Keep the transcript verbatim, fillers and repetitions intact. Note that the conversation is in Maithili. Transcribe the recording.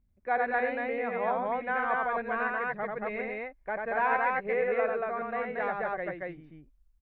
करलई में हम बिना अपन नाक झपने कचरा के ढेर लग नहीं जा सकै छी।